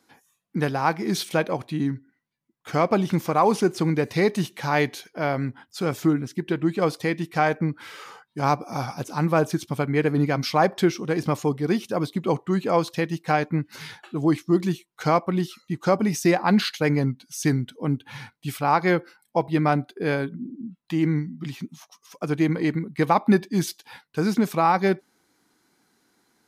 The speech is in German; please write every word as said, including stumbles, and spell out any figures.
in der Lage ist, vielleicht auch die körperlichen Voraussetzungen der Tätigkeit ähm, zu erfüllen. Es gibt ja durchaus Tätigkeiten, ja, als Anwalt sitzt man vielleicht mehr oder weniger am Schreibtisch oder ist man vor Gericht, aber es gibt auch durchaus Tätigkeiten, wo ich wirklich körperlich, die körperlich sehr anstrengend sind. Und die Frage, ob jemand äh, dem, also dem eben gewappnet ist, das ist eine Frage,